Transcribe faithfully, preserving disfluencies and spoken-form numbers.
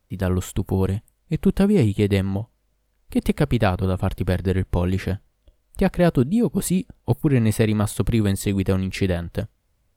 dallo stupore, e tuttavia gli chiedemmo: «Che ti è capitato da farti perdere il pollice? Ti ha creato Dio così, oppure ne sei rimasto privo in seguito a un incidente?»